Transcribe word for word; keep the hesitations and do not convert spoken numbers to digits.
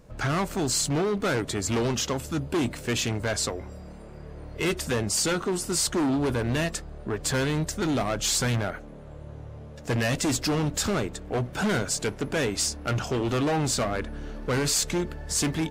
A powerful small boat is launched off the big fishing vessel. It then circles the school with a net, returning to the large seiner. The net is drawn tight or pursed at the base and hauled alongside, where a scoop simply